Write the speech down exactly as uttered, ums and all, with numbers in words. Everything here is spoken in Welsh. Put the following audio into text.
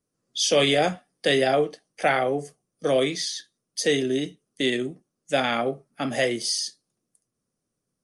soia, deuawd, prawf, roes, teulu, byw, ddaw, amheus.